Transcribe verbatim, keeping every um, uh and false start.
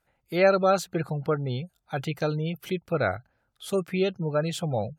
एयारबास बिरखंफोरनि आथिखालनि फ्लीटफोरा स'भियेट मुगानि समाव